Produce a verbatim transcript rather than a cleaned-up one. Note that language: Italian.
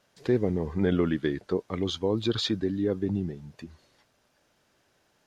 Assistevano nell'oliveto allo svolgersi degli avvenimenti.